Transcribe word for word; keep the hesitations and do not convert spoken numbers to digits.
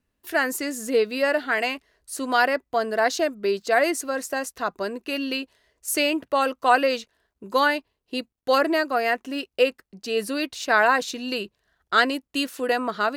Francis Xavier हाणें सुमार पंदराशें बेचाळीस वर्सा स्थापन केल्ली सेंट पॉल कॉलेज, गोंय ही पोरन्या गोंयांतली एक जेजुईट शाळा आशिल्ली आनी ती फुडें महाविद्यालय